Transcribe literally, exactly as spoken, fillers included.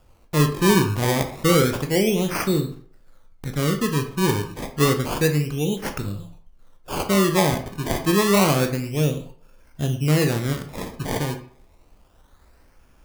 Okay, now first of all, let's see. If I look at this room where the seven dwarfs go, Snow White is still alive and well, and night on earth is so